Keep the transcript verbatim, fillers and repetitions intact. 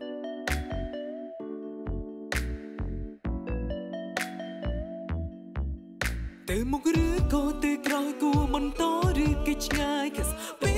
Từ một rứa cô từ cõi của mình to rứa kịch ngay